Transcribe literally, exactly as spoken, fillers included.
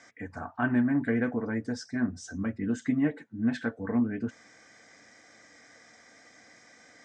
Eta han hemen irakur daitezkeen zenbait iruzkinek neskak urrundu dituzte.